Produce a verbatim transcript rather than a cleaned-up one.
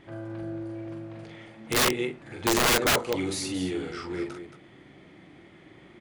Et le deuxième accord qui est aussi joué